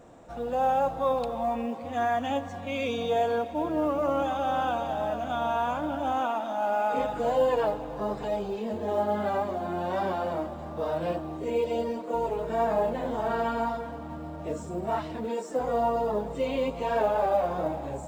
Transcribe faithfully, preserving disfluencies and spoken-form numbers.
أخلاقهم كانت هي القرآن. اقرأ أخينا ورتل القرآن، اسمح بصوتك